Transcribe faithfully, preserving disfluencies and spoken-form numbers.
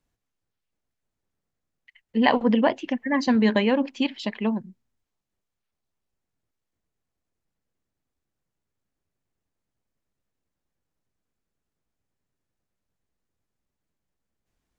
لا، ودلوقتي كمان عشان بيغيروا كتير في شكلهم.